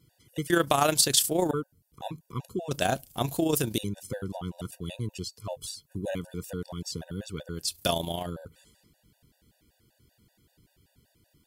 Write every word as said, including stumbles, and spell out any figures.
If you're a bottom six forward, I'm, I'm cool with that. I'm cool with him being the third line left wing. It just helps whoever the third line center is, whether it's Bellemare or